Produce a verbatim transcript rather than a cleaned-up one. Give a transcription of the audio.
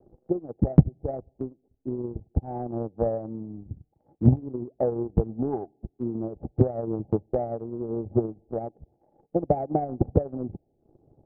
thing of Catholics, I think, is kind of um, really overlooked in Australian society is, is like in about nineteen seventy,